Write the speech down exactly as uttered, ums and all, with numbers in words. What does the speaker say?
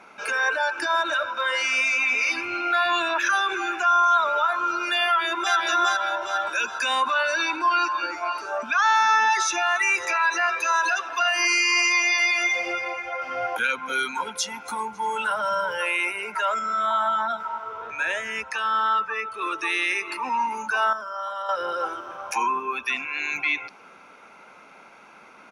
रब मुझको बुलाएगा, मैं काबे को देखूंगा, वो दिन भी